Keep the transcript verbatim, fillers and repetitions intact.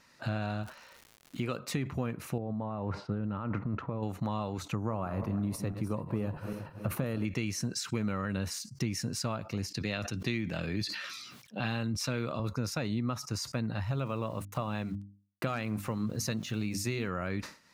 Uh, you got two point four miles and one hundred twelve miles to ride, and you said you got to be a, a fairly decent swimmer and a decent cyclist to be able to do those. And so I was going to say, you must have spent a hell of a lot of time going from essentially zero